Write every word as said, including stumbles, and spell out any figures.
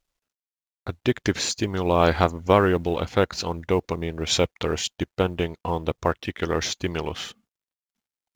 Addictive stimuli have variable effects on dopamine receptors depending on the particular stimulus.